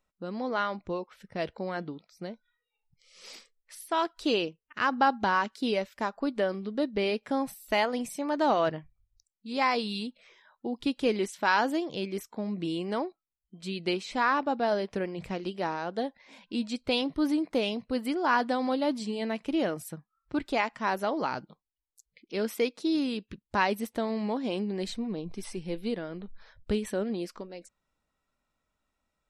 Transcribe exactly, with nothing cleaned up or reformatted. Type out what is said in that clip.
Vamos lá um pouco ficar com adultos, né? Só que a babá que ia ficar cuidando do bebê cancela em cima da hora. E aí, o que que eles fazem? Eles combinam de deixar a babá eletrônica ligada e de tempos em tempos ir lá dar uma olhadinha na criança, porque é a casa ao lado. Eu sei que pais estão morrendo neste momento e se revirando, pensando nisso, como é que...